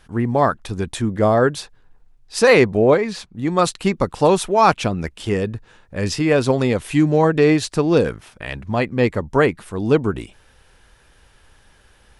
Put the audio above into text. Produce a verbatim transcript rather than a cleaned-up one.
remarked to the two guards, "Say, boys, you must keep a close watch on the kid, as he has only a few more days to live and might make a break for liberty."